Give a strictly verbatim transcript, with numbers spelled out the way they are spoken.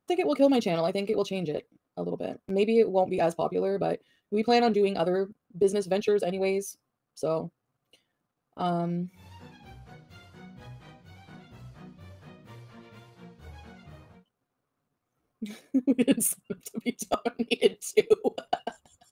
think it will kill my channel. I think it will change it a little bit. Maybe it won't be as popular, but we plan on doing other business ventures anyways. So, um, we didn't to be dominated too.